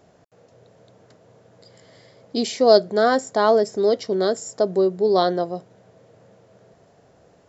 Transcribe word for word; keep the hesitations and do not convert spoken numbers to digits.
еще одна осталась ночь у нас с тобой буланова